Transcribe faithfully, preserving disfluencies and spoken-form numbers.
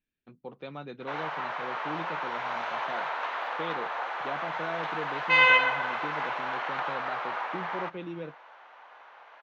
por temas de drogas en la salud pública que lo dejaron pasar. Pero ya pasada de tres veces no te vamos a admitir porque a fin de cuentas es bajo tu propia libertad